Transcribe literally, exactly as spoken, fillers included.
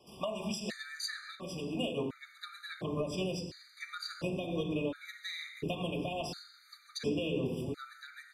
más difícil es el dinero. Corporaciones que atentan contra las que están manejadas por dinero.